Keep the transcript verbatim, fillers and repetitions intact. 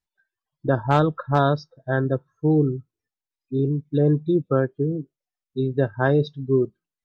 The Hulk husk and the fool in plenty virtue is the highest good.